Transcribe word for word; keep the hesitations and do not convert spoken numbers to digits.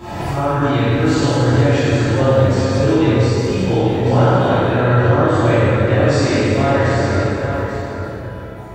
property and personal protections of dwellings, buildings, people, and wildlife that are in harm's way from devastating fires.